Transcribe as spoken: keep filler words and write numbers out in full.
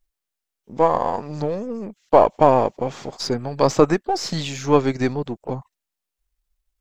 Ben non, pas, pas, pas forcément. Ben ça dépend si je joue avec des mods ou quoi.